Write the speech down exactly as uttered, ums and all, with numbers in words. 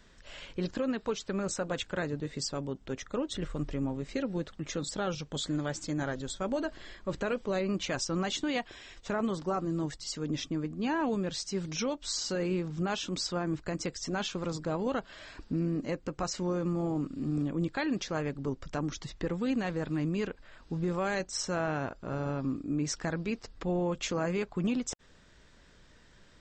Электронная почта mail собачка радио дефис свобода точка ру. Телефон прямого эфира будет включен сразу же после новостей на Радио Свобода во второй половине часа. Но начну я все равно с главной новости сегодняшнего дня. Умер Стив Джобс, и в нашем с вами, в контексте нашего разговора, это по-своему уникальный человек был, потому что впервые, наверное, мир убивается э, и скорбит по человеку не лица.